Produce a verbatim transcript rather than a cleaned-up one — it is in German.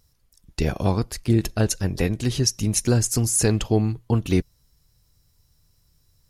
Der Ort gilt als ein ländliches Dienstleistungszentrum und lebt